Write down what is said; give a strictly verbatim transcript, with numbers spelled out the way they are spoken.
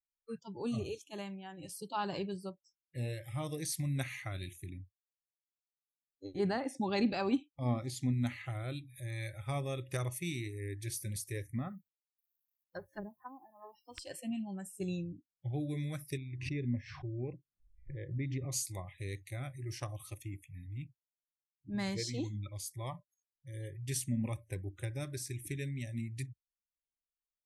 طب قول لي آه. ايه الكلام يعني قصته على ايه بالظبط؟ آه هذا اسمه النحال الفيلم. ايه ده اسمه غريب قوي. اه اسمه النحال. آه هذا اللي بتعرفيه جاستن ستيثمان. الصراحه انا ما بحفظش اسامي الممثلين. هو ممثل كثير مشهور. آه بيجي اصلع هيك له شعر خفيف يعني ماشي من الاصلع. آه جسمه مرتب وكذا بس الفيلم يعني جد